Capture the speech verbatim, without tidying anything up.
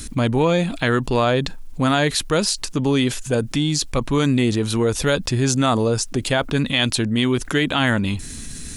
"My boy," I replied. When I expressed the belief that these Papuan natives were a threat to his Nautilus, the captain answered me with great irony.